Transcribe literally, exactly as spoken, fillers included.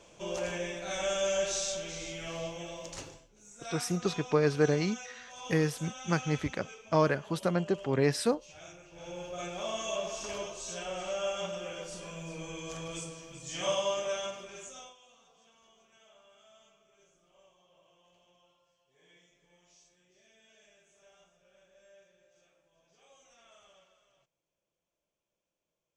Los recintos que puedes ver ahí es magnífica. Ahora, justamente por eso,